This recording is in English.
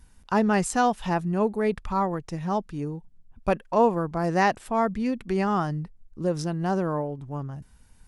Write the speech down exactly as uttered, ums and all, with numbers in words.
I myself have no great power to help you, but over by that far butte beyond lives another old woman.